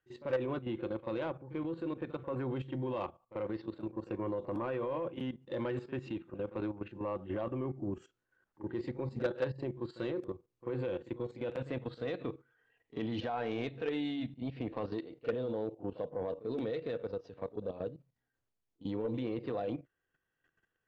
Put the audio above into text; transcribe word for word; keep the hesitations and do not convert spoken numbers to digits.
disse para ele uma dica, né? Eu falei, ah, por que você não tenta fazer o vestibular? Para ver se você não consegue uma nota maior e é mais específico, né? Fazer o vestibular já do meu curso. Porque se conseguir até cem por cento, pois é, se conseguir até cem por cento, ele já entra e, enfim, fazer, querendo ou não, um curso aprovado pelo M E C, né? Apesar de ser faculdade, e o ambiente lá é